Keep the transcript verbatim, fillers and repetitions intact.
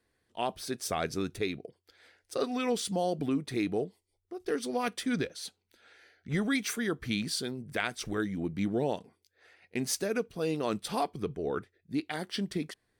opposite sides of the table. It's a little small blue table, but there's a lot to this. You reach for your piece, and that's where you would be wrong. Instead of playing on top of the board, the action takes